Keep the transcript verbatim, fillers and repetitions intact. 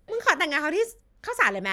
มึงขอแต่งงานเขาที่ข้าวสารเลยไหม